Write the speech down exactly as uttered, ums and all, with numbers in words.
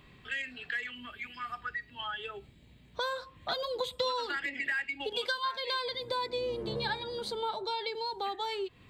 Ren, yung, yung mga kapatid mo ayaw. Ha? Anong gusto? Sa akin si daddy mo. Hindi ka nga kilala ni daddy. Hindi niya alam no sa mga ugali mo, babay.